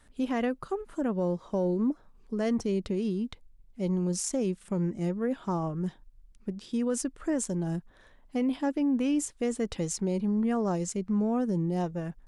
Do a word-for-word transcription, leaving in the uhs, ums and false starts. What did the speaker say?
He had a comfortable home, plenty to eat, and was safe from every harm. But he was a prisoner, and having these visitors made him realize it more than ever.